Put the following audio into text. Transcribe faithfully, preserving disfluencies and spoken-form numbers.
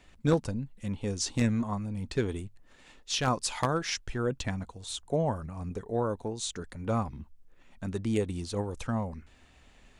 Milton, in his Hymn on the Nativity, shouts harsh puritanical scorn on the oracles stricken dumb, and the deities overthrown.